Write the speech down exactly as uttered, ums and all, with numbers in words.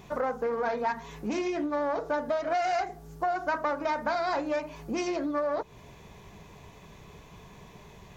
Просилая, гінуса дерев, скоса поглядає, гіну.